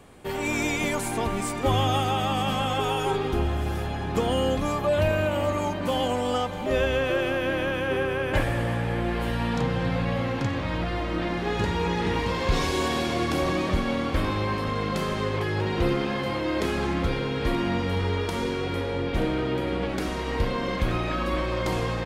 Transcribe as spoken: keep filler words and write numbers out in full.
Son histoire dans le verre ou dans la pierre.